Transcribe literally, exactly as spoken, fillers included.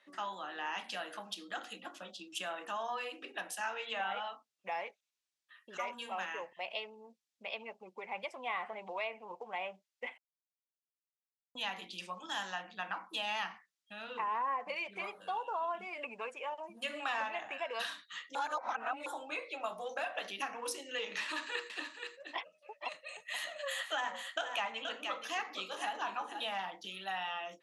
Câu gọi là trời không chịu đất thì đất phải chịu trời thôi, biết làm sao bây giờ. Đấy, đấy. Thì không, đấy, nhưng mà kiểu mẹ em mẹ em là người quyền hành nhất trong nhà, sau này bố em, cuối cùng là em. Nhà thì chị vẫn là là là nóc nhà. Ừ. À thế thì, thế thì tốt thôi, thế thì đừng nói chị ơi. Nhưng mà tí là được. Nhưng mà nấu hành ông không biết, nhưng mà vô bếp là chị thành ô xin liền. Là tất cả những lĩnh vực khác chị có thể là nóc nhà, chị là